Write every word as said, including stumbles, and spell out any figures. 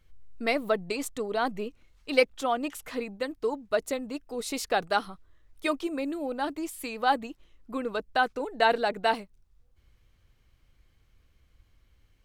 ਮੈਂ ਵੱਡੇ ਸਟੋਰਾਂ ਦੇ ਇਲੈਕਟ੍ਰੋਨਿਕਸ ਖ਼ਰੀਦਣ ਤੋਂ ਬਚਣ ਦੀ ਕੋਸ਼ਿਸ਼ ਕਰਦਾ ਹਾਂ ਕਿਉਂਕਿ ਮੈਨੂੰ ਉਨ੍ਹਾਂ ਦੀ ਸੇਵਾ ਦੀ ਗੁਣਵੱਤਾ ਤੋਂ ਡਰ ਲੱਗਦਾ ਹੈ।